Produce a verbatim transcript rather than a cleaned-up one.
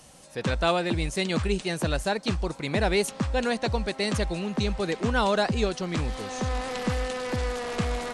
Se trataba del vinceño Cristian Salazar, quien por primera vez ganó esta competencia con un tiempo de una hora y ocho minutos.